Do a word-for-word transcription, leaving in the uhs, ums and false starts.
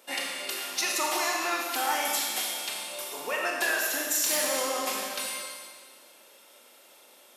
Just to win the fight, when the dust had settled.